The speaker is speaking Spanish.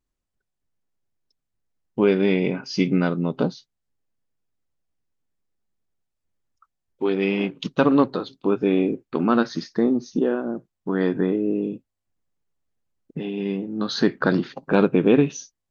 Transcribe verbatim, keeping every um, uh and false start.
Puede asignar notas, puede quitar notas, puede tomar asistencia, puede, eh, no sé, calificar deberes.